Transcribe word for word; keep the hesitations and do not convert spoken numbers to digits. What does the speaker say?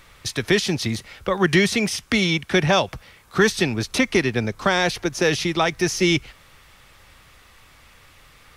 deficiencies, but reducing speed could help. Kristen was ticketed in the crash, but says she'd like to see